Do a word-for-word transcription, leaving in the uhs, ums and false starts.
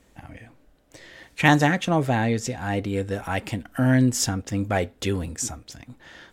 Value. Transactional value is the idea that I can earn something by doing something.